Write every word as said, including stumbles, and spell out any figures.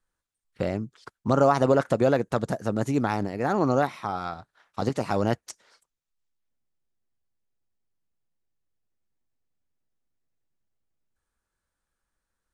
فاهم؟ مره واحده بقول لك طب يلا، طب طب ما تيجي معانا يا جدعان، وانا رايح آه، حديقه الحيوانات.